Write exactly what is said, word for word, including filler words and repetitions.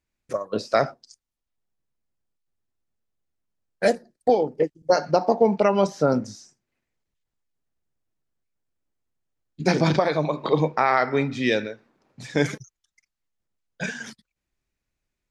dólares, tá? É, pô, é- dá, dá pra comprar uma Sands. Dá pra pagar uma, co- a água em dia, né?